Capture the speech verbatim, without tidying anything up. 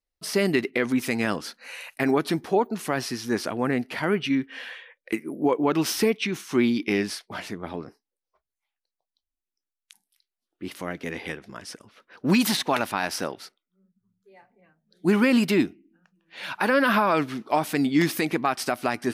transcended everything else. And what's important for us is this. I want to encourage you. What what'll set you free is, well, hold on. Before I get ahead of myself. We disqualify ourselves. Yeah, yeah. We really do. I don't know how often you think about stuff like this,